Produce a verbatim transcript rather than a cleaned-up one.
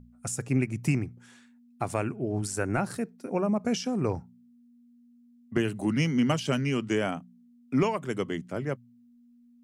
עסקים לגיטימיים. אבל הוא זנח את עולם הפשע? לא. בארגונים, ממה שאני יודע, לא רק לגבי איטליה,